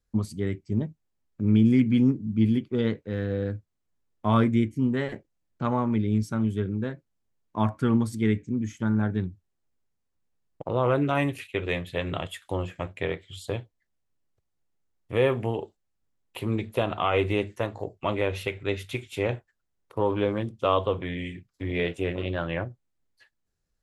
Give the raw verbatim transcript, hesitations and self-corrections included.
olması gerektiğini, milli bil- birlik ve e, aidiyetin de tamamıyla insan üzerinde arttırılması gerektiğini düşünenlerdenim. Valla ben de aynı fikirdeyim seninle açık konuşmak gerekirse. Ve bu kimlikten, aidiyetten kopma gerçekleştikçe problemin daha da büyü- büyüyeceğine inanıyorum.